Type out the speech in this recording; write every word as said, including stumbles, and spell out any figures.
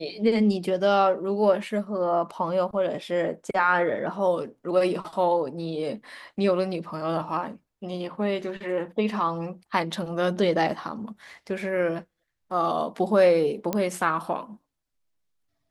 你那你觉得，如果是和朋友或者是家人，然后如果以后你你有了女朋友的话，你会就是非常坦诚的对待她吗？就是呃，不会不会撒谎。